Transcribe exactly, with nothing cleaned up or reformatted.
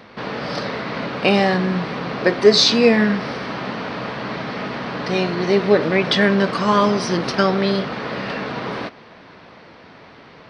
And but this year they they wouldn't return the calls and tell me